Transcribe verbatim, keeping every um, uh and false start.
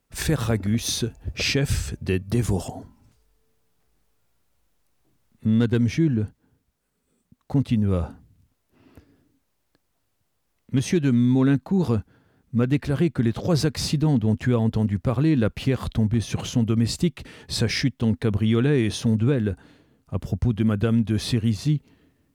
Ferragus, chef des dévorants. Madame Jules continua. Monsieur de Maulincour m'a déclaré que les trois accidents dont tu as entendu parler, la pierre tombée sur son domestique, sa chute en cabriolet et son duel, à propos de madame de Sérisy,